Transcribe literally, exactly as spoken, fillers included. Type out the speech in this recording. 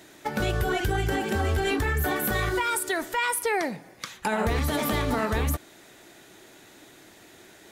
Big boy, boy, boy, boy, boy, ram slam slam. Faster, faster. A ram slam slam, a ram slam.